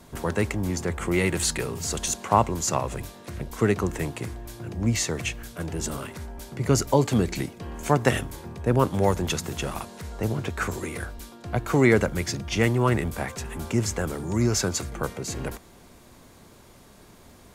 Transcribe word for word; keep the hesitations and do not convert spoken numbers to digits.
where they can use their creative skills such as problem solving and critical thinking and research and design. Because ultimately, for them, they want more than just a job. They want a career. A career that makes a genuine impact and gives them a real sense of purpose in their